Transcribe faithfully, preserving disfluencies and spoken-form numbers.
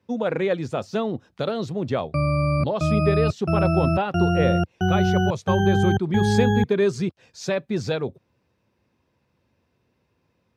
Uma realização transmundial. Nosso endereço para contato é Caixa Postal dezoito mil cento e treze, C E P zero